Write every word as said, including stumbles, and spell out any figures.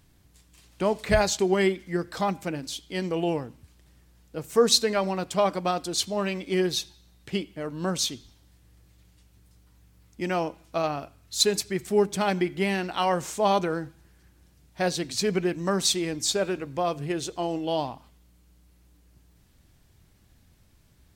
Don't cast away your confidence in the Lord. The first thing I want to talk about this morning is peace, or mercy. You know, uh, since before time began, our Father has exhibited mercy and set it above His own law.